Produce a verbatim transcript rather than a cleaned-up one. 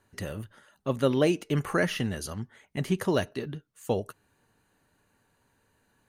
of the late Impressionism, and he collected folk